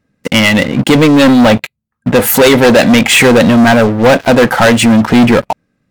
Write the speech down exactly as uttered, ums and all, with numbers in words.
and giving them like the flavor that makes sure that no matter what other cards you include, you're